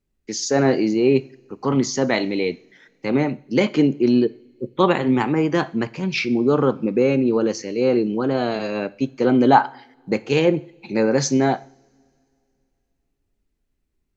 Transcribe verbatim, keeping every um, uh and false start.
في السنه إذا ايه في القرن السابع الميلادي. تمام. لكن ال- الطابع المعماري ده ما كانش مجرد مباني ولا سلالم ولا في الكلام ده، لا، ده كان احنا درسنا